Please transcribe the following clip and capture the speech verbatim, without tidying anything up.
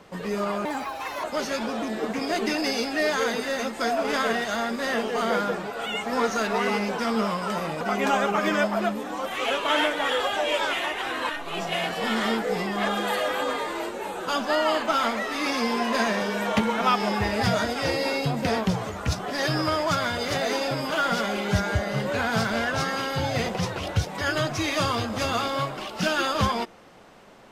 wọ́n ṣe gbùdùgbùdù méje ní ilé ayé pẹ̀lú yàrá mẹ́fà tí wọ́n sàlẹ̀ jọ́nà àfọwọ́bà fi ilẹ̀ ilẹ̀ ayé jẹ́ ẹ má wáyé má yà ẹ̀dá ara yẹ ẹran tí ọjọ́ jẹ́ ọ̀.